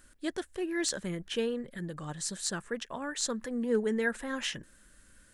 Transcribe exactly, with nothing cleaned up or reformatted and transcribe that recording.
Yet the figures of Aunt Jane and the Goddess of Suffrage are something new in their fashion.